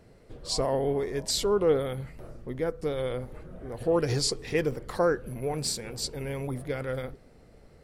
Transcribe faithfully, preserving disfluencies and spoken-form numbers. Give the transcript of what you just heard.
So it's sort of, we got the, the horse ahead of the cart in one sense, and then we've got a